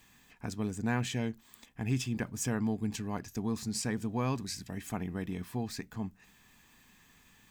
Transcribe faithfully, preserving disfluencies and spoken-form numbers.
as well as The Now Show, and he teamed up with Sarah Morgan to write The Wilsons Save the World, which is a very funny Radio four sitcom.